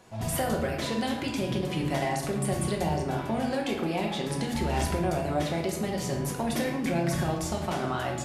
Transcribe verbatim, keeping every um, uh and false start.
Celebrex should not be taken if you've had aspirin-sensitive asthma or allergic reactions due to aspirin or other arthritis medicines or certain drugs called sulfonamides.